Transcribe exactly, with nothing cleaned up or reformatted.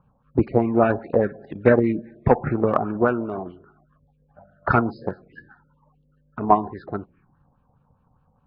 became like a very popular and well-known concept among his contemporaries.